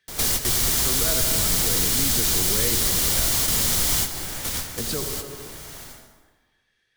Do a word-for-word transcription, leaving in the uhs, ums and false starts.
It's heretical in a way. It leads us away from the gospel. And so